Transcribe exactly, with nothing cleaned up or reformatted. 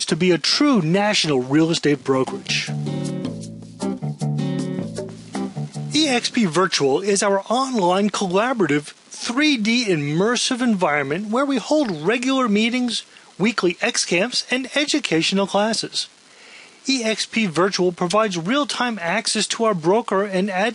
to be a true national real estate brokerage. eXp Virtual is our online collaborative three D immersive environment where we hold regular meetings, weekly X-Camps, and educational classes. eXp Virtual provides real-time access to our broker and ad